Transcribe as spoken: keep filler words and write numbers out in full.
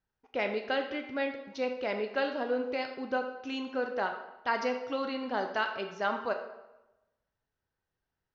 chemical treatment जें chemical घालून तें उदक क्लीन करता ताजें क्लोरीन घालता एग्जांपल